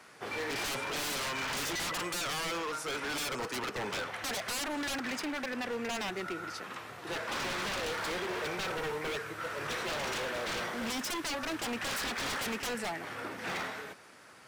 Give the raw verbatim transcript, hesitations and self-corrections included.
ആ റൂമിലാണ് bleaching powder ഇരുന്ന റൂമിലാണ് ആദ്യം തീ പിടിച്ചത്. ബ്ലീച്ചിങ് പൗഡറും കെമിക്കൽസ് കെമിക്കൽസ് ആണ്.